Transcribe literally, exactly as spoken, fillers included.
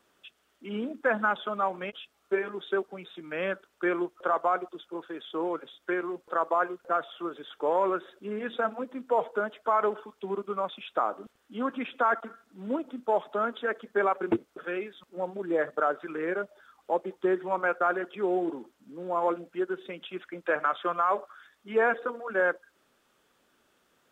E internacionalmente, pelo seu conhecimento, pelo trabalho dos professores, pelo trabalho das suas escolas, e isso é muito importante para o futuro do nosso Estado. E o destaque muito importante é que, pela primeira vez, uma mulher brasileira obteve uma medalha de ouro numa Olimpíada Científica Internacional, e essa mulher